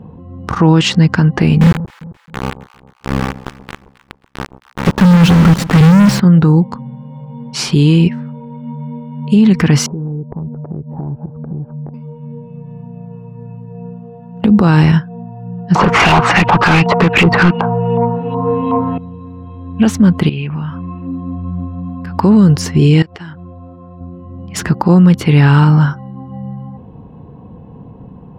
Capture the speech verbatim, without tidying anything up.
прочный контейнер. Это может быть старинный сундук, сейф или красивая японская чашечка. Любая ассоциация, которая тебе придет. Рассмотри его. Какого он цвета, из какого материала.